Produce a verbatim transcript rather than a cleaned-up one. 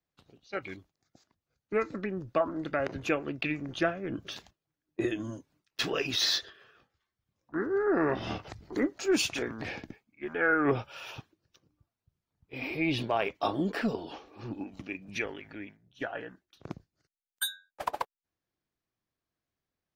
Setting. You ever been bummed about the Jolly Green Giant? Um, twice. Oh, interesting. You know, he's my uncle, oh, big Jolly Green Giant.